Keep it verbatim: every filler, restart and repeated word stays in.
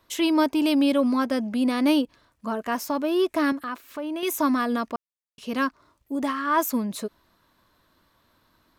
श्रीमतीले मेरो मद्दत बिना नै घरका सबै काम आफै नै सम्हाल्न परेको देखेर उदास हुन्छु।